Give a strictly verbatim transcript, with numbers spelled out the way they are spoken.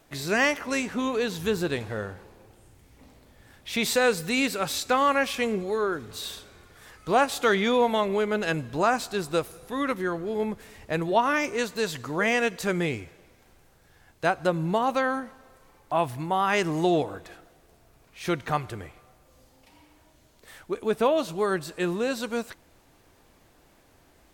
exactly who is visiting her. She says these astonishing words, "Blessed are you among women, and blessed is the fruit of your womb. And why is this granted to me? That the mother of my Lord should come to me." With those words, Elizabeth